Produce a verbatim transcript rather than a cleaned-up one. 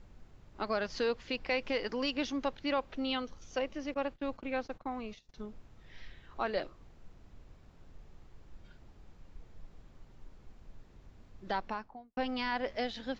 Agora sou eu que fiquei. Que... Ligas-me para pedir opinião de receitas e agora estou eu curiosa com isto. Olha. Dá para acompanhar as